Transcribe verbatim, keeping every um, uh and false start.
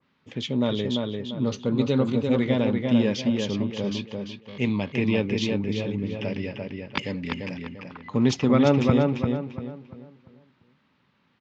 profesionales nos permiten ofrecer garantías absolutas en materia de seguridad alimentaria y ambiental. Con este balance,